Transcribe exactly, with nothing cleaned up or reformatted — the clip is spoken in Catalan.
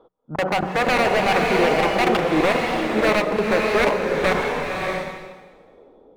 defensor de les energies alternatives i de l'aplicació de